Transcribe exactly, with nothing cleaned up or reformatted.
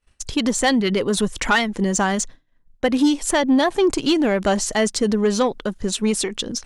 He descended, it was with triumph in his eyes, but he said nothing to either of us as to the result of his researches.